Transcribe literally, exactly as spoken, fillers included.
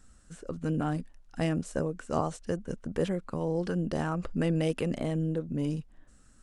of the night I am so exhausted that the bitter cold and damp may make an end of me.